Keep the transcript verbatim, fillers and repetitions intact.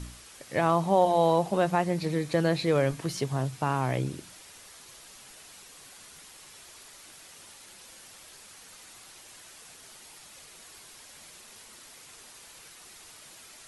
然后后面发现只是真的是有人不喜欢发而已。